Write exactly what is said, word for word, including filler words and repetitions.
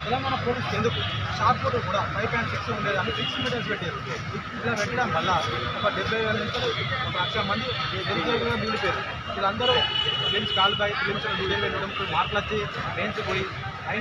Telangana police ఎందుకు short coat కూడా five point six ఉండేది అని సిక్స్ మీటర్స్ పెట్టారు. ఇలా పెట్టడం వల్ల ఒక డెబ్బై వేల నుంచి ఒక లక్ష మంది నిరుద్యోగులుగా మిగిలిపోయారు. వీళ్ళందరూ ఫిలిమ్స్ కాలుపై ఫిలిమ్స్ డూడీలు వెళ్ళడం మార్కులు వచ్చి రేంజ్ పోయి